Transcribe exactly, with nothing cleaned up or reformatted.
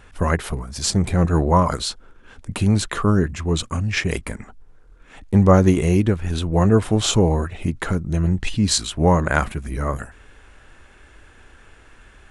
Frightful as this encounter was, the king's courage was unshaken, and by the aid of his wonderful sword he cut them in pieces one after the other.